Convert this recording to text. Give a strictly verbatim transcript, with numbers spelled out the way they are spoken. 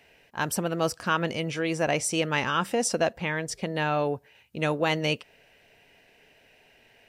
um, some of the most common injuries that I see in my office so that parents can know, you know, when they